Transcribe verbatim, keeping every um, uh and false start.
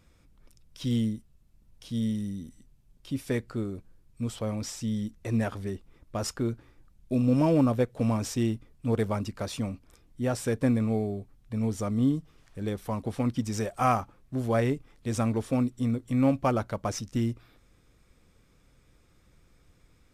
qui, qui, qui fait que nous soyons si énervés. Parce que au moment où on avait commencé nos revendications, il y a certains de nos, de nos amis, les francophones, qui disaient « Ah, vous voyez, les anglophones, ils, ils n'ont pas la capacité